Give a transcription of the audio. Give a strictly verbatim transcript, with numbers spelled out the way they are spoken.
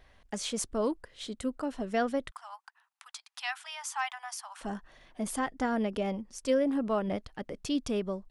As she spoke, she took off her velvet cloak, put it carefully aside on a sofa, and sat down again, still in her bonnet, at the tea-table.